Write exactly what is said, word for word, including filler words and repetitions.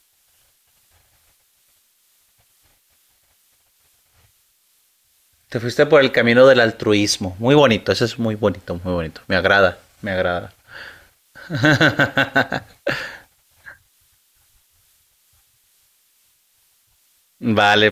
Te fuiste por el camino del altruismo. Muy bonito, eso es muy bonito, muy bonito. Me agrada, me agrada. Vale.